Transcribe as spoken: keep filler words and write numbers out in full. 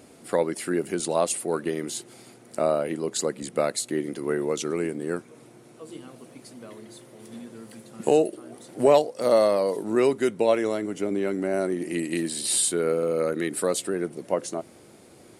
probably three of his last four games, uh, he looks like he's back skating to the way he was early in the year. How's he handle the peaks and valleys? Well, there would be times oh, times. well, uh, real good body language on the young man. He, he, he's, uh, I mean, frustrated the puck's not